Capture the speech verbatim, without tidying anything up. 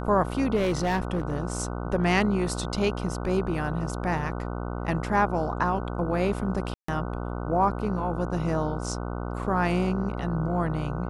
For a few days after this, the man used to take his baby on his back and travel out away from the camp, walking over the hills, crying and mourning